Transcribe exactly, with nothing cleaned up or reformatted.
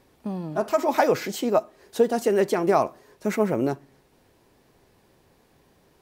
嗯，啊，他说还有十七个，所以他现在降调了。他说什么呢？